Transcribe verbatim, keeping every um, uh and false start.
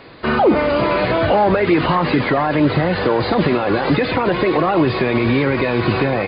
Or maybe you passed your driving test or something like that. I'm just trying to think what I was doing a year ago today.